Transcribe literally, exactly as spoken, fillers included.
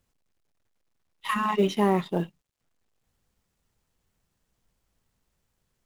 ใช่ใช่ค่ะ